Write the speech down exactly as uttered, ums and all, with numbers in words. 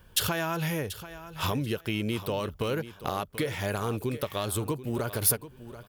خیال ہے ہم یقینی طور پر آپ کے حیران کن تقاضوں کو پورا کر سکتے ہیں۔